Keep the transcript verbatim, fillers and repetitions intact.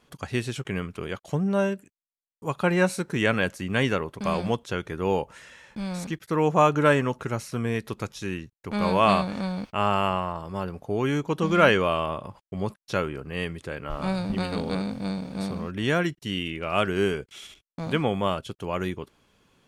とか平成初期の読むと、いやこんな分かりやすく嫌なやついないだろうとか思っちゃうけど、うん、スキップとローファーぐらいのクラスメートたちとかは、うんうんうん、ああまあでもこういうことぐらいは思っちゃうよね、うん、みたいな意味の、うんうんうんうん、そのリアリティがある、うん、でもまあちょっと悪いこと